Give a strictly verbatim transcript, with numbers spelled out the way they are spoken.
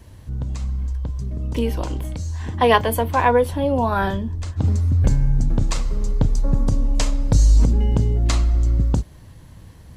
These ones. I got this at Forever twenty-one.